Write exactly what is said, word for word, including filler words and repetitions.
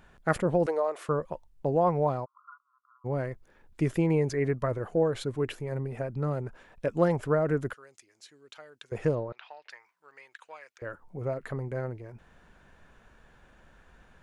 After holding on for a long while away, the Athenians, aided by their horse, of which the enemy had none, at length routed the Corinthians, who retired to the hill, and halting, remained quiet there, without coming down again.